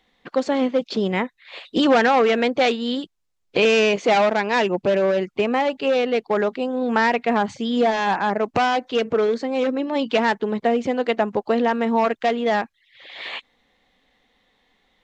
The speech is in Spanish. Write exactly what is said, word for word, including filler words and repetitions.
cosas es de China. Y bueno, obviamente allí eh, se ahorran algo, pero el tema de que le coloquen marcas así a, a ropa que producen ellos mismos y que, ajá, tú me estás diciendo que tampoco es la mejor calidad,